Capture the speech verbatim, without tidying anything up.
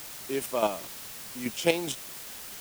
if uh, you change